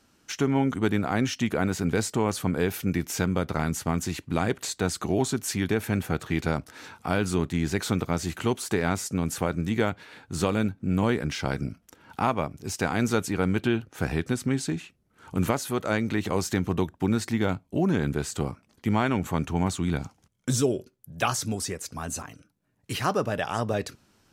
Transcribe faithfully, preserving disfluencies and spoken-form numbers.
Abstimmung über den Einstieg eines Investors vom elften Dezember dreiundzwanzig bleibt das große Ziel der Fanvertreter. Also die sechsunddreißig Clubs der ersten und zweiten Liga sollen neu entscheiden. Aber ist der Einsatz ihrer Mittel verhältnismäßig? Und was wird eigentlich aus dem Produkt Bundesliga ohne Investor? Die Meinung von Thomas Wieler. So, das muss jetzt mal sein. Ich habe bei der Arbeit